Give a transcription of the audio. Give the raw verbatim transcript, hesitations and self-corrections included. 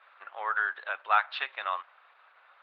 and ordered a black chicken on